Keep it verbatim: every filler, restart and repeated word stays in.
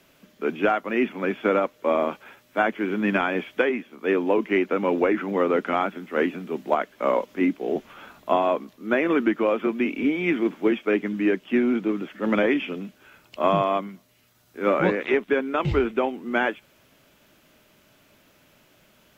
the Japanese, when they set up uh, factories in the United States, they locate them away from where there are concentrations of black uh, people, uh, mainly because of the ease with which they can be accused of discrimination. Um, you know, well, if their numbers don't match